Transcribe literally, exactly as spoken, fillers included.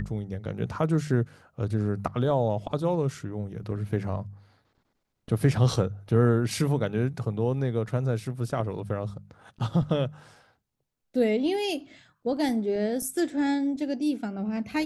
重一点，感觉它就是呃就是打料啊花椒的使用也都是非常就非常狠，就是师傅感觉很多那个川菜师傅下手都非常狠。对，因为我感觉四川这个地方的话，它